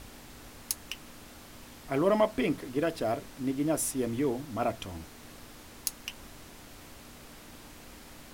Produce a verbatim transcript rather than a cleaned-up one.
Aluora ma pink gi rachar nigi nya C M U maratong.